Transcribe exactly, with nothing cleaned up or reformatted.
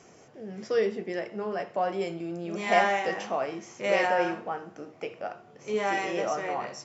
mm so it should be like know like poly and uni you have the choice whether you want to take up C_C_A or not